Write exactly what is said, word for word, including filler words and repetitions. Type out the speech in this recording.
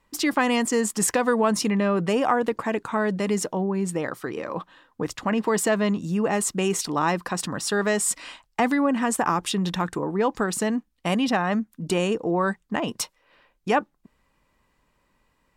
To your finances, Discover wants you to know they are the credit card that is always there for you. With twenty-four seven U S-based live customer service, everyone has the option to talk to a real person anytime, day or night. Yep.